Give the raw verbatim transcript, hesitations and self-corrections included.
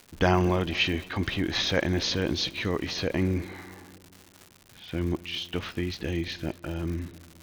download if your computer's set in a certain security setting. So much stuff these days that um,